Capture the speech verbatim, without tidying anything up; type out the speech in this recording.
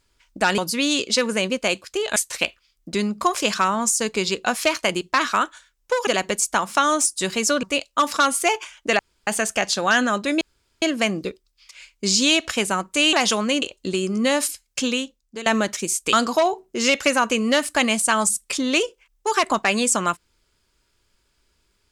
Dans aujourd'hui, je vous invite à écouter un extrait d'une conférence que j'ai offerte à des parents pour de la petite enfance du réseau d'été en français de la Saskatchewan en deux mille vingt-deux. J'y ai présenté la journée les neuf clés de la motricité. En gros, j'ai présenté neuf connaissances clés pour accompagner son enfant